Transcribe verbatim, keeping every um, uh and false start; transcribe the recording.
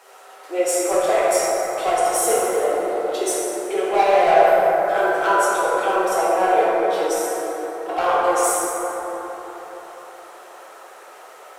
This project tries to simplify, which is in a way an answer to what Karen was saying earlier, which is about this